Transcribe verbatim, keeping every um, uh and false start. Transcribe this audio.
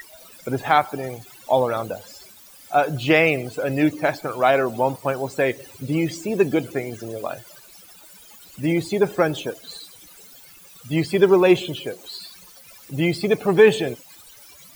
but is happening all around us. Uh, James, a New Testament writer, at one point will say, do you see the good things in your life? Do you see the friendships? Do you see the relationships? Do you see the provision?